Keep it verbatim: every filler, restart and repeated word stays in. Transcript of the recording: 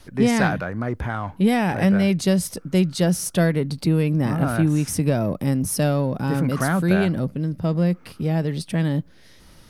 this yeah. Saturday, Maypow. Yeah, and there. they just they just started doing that nice. a few weeks ago, and so um, it's free there. and open to the public. Yeah, they're just trying to